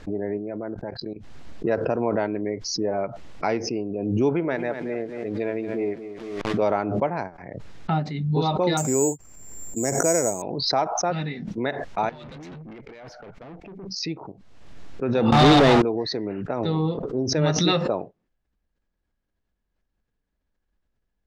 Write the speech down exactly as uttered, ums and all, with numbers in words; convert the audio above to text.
Engineering या manufacturing या thermodynamics या आईसी इंजन, जो भी मैंने अपने इंजीनियरिंग के दौरान पढ़ा है हाँ जी, वो उसका उपयोग मैं कर रहा हूँ। साथ साथ मैं आज ये प्रयास करता हूँ कि कुछ सीखूं, तो जब भी हाँ, मैं इन लोगों से मिलता हूँ तो, तो इनसे मैं मतलब सीखता हूँ।